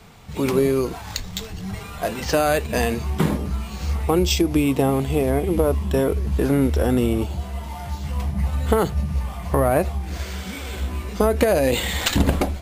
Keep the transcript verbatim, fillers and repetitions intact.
we will add this side, and one should be down here, but there isn't any. Huh. Alright. Okay.